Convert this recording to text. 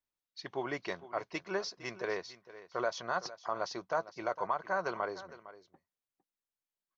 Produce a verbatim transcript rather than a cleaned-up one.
S'hi publiquen articles d'interès relacionats amb la ciutat i la comarca del Maresme.